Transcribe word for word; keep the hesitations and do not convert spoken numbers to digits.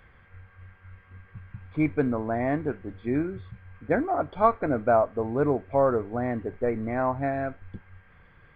keeping the land of the Jews, they're not talking about the little part of land that they now have.